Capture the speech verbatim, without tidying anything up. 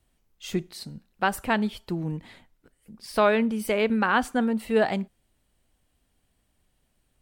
schützen? Was kann ich tun? Sollen dieselben Maßnahmen für ein